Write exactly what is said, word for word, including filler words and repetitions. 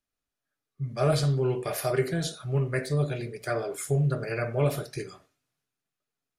Va desenvolupar fàbriques amb un mètode que limitava el fum de manera molt efectiva.